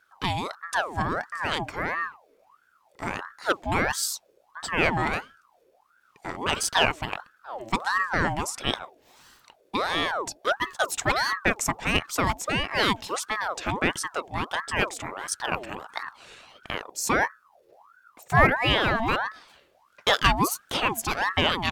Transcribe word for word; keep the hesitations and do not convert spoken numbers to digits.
be ever drinking uh, Hypnos Drama uh, Nextdoor for the longest time. And it's twenty bucks a pop, so it's not like you're spending ten bucks at the local drugstore or store kind of thing. Um, so, for real, I was constantly buying